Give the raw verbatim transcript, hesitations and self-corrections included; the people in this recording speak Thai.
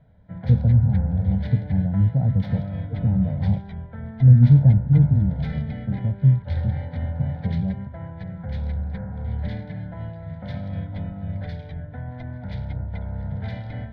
คือปัญหานะครับสุดท้ายแล้วมันก็อาจจะจบด้วยการแบบว่าในวิธีการที่ไม่ดีมันก็ขึ้นผมว่า